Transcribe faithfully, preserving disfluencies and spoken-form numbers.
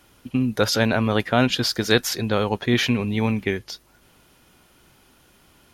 dass ein amerikanisches Gesetz in der Europäischen Union gilt.